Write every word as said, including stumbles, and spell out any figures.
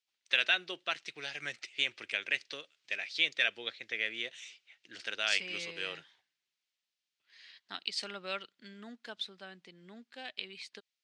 tratando particularmente bien, porque al resto de la gente, la poca gente que había, los trataba sí. incluso peor. No, y eso es lo peor, nunca, absolutamente nunca he visto